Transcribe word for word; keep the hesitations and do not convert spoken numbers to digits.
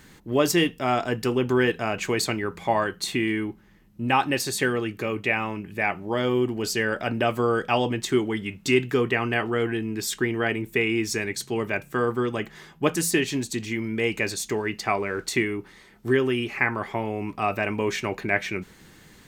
Was it uh, a deliberate uh, choice on your part to not necessarily go down that road? Was there another element to it where you did go down that road in the screenwriting phase and explore that further? Like, what decisions did you make as a storyteller to really hammer home uh, that emotional connection?